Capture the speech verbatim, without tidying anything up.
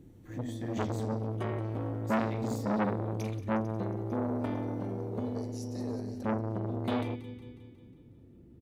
Plus ce gisement, ça existe.